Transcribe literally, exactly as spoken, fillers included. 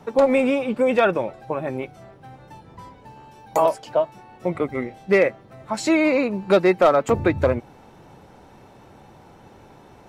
これ右行く道あると思う。この辺に。この隙か？オッケーオッケーオッケー。で、橋が出たらちょっと行ったら、